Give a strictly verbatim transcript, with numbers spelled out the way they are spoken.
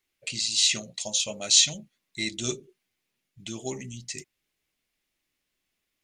acquisition-transformation est de d'euros l'unité.